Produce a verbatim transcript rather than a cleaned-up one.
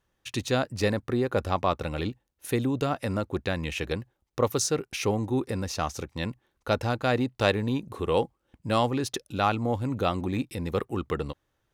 സൃഷ്ടിച്ച ജനപ്രിയ കഥാപാത്രങ്ങളിൽ ഫെലൂദ എന്ന കുറ്റാന്വേഷകൻ, പ്രൊഫസർ ഷോങ്കു എന്ന ശാസ്ത്രജ്ഞൻ, കഥാകാരി തരിണി ഖുറോ, നോവലിസ്റ്റ് ലാൽമോഹൻ ഗാംഗുലി എന്നിവർ ഉൾപ്പെടുന്നു.